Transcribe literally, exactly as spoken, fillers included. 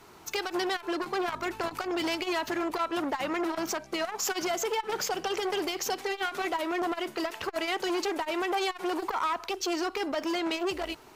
इसके बदले में आप लोगों को यहाँ पर टोकन मिलेंगे या फिर उनको आप लोग डायमंड बोल सकते हो। सो so, जैसे कि आप लोग सर्कल के अंदर देख सकते हो यहाँ पर डायमंड हमारे कलेक्ट हो रहे हैं। तो ये जो डायमंड है ये आप लोगों को आपकी चीजों के बदले में ही